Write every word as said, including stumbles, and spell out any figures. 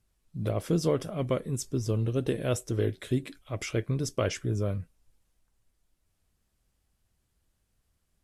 Dafür sollte aber insbesondere der Erste Weltkrieg abschreckendes Beispiel sein.